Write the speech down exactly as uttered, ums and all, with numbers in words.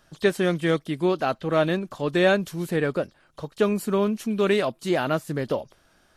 국제소형조약기구 나토라는 거대한 두 세력은 걱정스러운 충돌이 없지 않았음에도